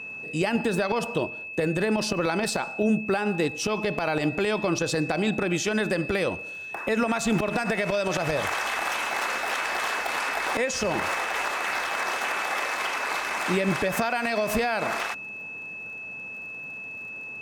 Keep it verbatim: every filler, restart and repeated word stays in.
Y antes de agosto tendremos sobre la mesa un plan de choque para el empleo con sesenta mil previsiones de empleo. Es lo más importante que podemos hacer. Eso. Y empezar a negociar